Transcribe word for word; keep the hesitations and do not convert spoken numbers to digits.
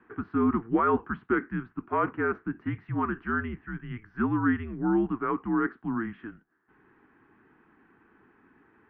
Episode of Wild Perspectives, the podcast that takes you on a journey through the exhilarating world of outdoor exploration.